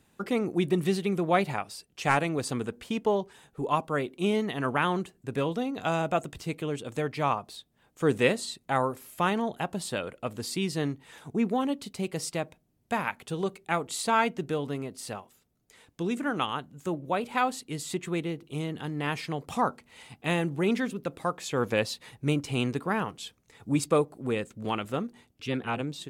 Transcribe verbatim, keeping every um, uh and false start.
Working, we've been visiting the White House, chatting with some of the people who operate in and around the building uh, about the particulars of their jobs. For this, our final episode of the season, we wanted to take a step back to look outside the building itself. Believe it or not, the White House is situated in a national park, and rangers with the Park Service maintain the grounds. We spoke with one of them, Jim Adams,